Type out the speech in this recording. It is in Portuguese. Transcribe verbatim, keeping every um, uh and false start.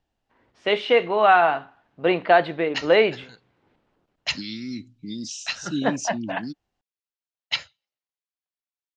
Você chegou a brincar de Beyblade? Sim, sim, sim.